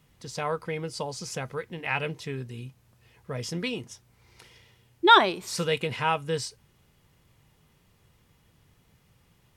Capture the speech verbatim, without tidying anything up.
the sour cream and salsa separate and add them to the rice and beans. Nice. So they can have this